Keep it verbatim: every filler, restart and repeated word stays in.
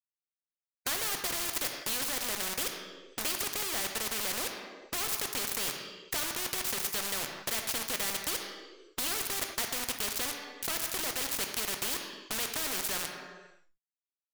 unauthorised యూజర్ల నుండి digital లైబ్రరీలను post చేసే computer సిస్టమ్ను రక్షించడానికి user authentication first level security mechanism